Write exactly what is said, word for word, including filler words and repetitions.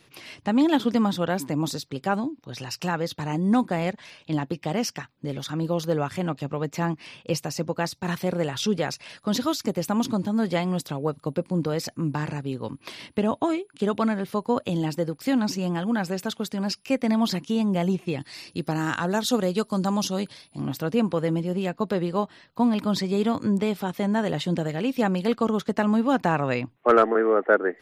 También en las últimas horas te hemos explicado pues, las claves para no caer en la picaresca de los amigos de lo ajeno que aprovechan estas épocas para hacer de las suyas. Consejos que te estamos contando ya en nuestra web cope.es barra Vigo. Pero hoy quiero poner el foco en las deducciones y en algunas de estas cuestiones que tenemos aquí en Galicia. Y para hablar sobre ello contamos hoy en nuestro tiempo de Mediodía Cope Vigo con el conselleiro de Facenda de la Xunta de Galicia, Miguel Corgos. Que tal? Moi boa tarde. Hola, moi boa tarde.